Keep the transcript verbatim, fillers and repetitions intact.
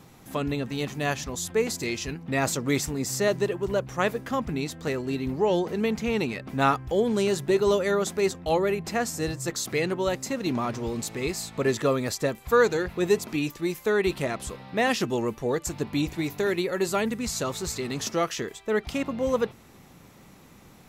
funding of the International Space Station, NASA recently said that it would let private companies play a leading role in maintaining it. Not only has Bigelow Aerospace already tested its expandable activity module in space, but is going a step further with its B three thirty capsule. Mashable reports that the B three thirty are designed to be self-sustaining structures that are capable of a